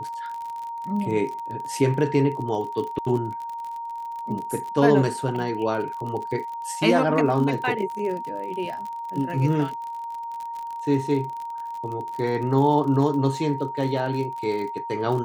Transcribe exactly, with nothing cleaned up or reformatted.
gusta. Que siempre tiene como autotune. Como que todo bueno, me suena igual. Como que sí agarro que la onda. Es muy parecido, yo diría, el reggaetón. Uh-huh. Sí, sí. Como que no, no, no siento que haya alguien que, que tenga un